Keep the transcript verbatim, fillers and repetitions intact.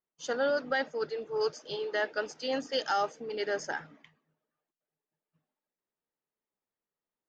Charleroi by fourteen votes in the constituency of Minnedosa.